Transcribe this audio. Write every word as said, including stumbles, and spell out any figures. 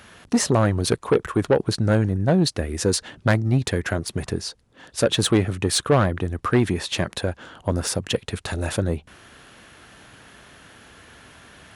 This line was equipped with what was known in those days as magnetotransmitters, such as we have described in a previous chapter on the subject of telephony.